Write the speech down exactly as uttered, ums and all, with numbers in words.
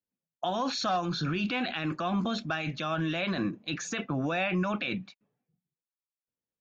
All songs written and composed by John Lennon, except where noted.